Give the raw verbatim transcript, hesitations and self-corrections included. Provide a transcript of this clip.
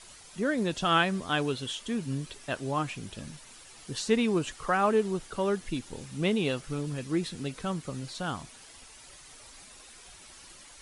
During the time I was a student at Washington, the city was crowded with colored people, many of whom had recently come from the South.